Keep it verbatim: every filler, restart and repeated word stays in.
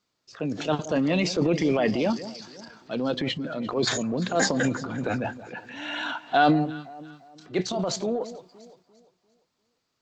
Ich dachte mir nicht so gut wie bei dir, weil du natürlich einen größeren Mund hast. Und, ähm, gibt es noch was du